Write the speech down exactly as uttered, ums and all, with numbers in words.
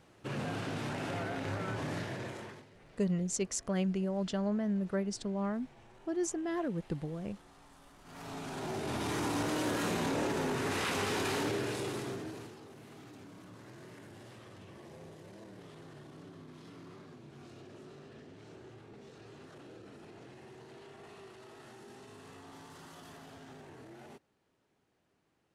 "Goodness," exclaimed the old gentleman in the greatest alarm. "What is the matter with the boy?"